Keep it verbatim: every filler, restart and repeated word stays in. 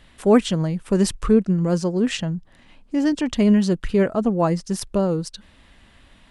Fortunately for this prudent resolution, his entertainers appeared otherwise disposed.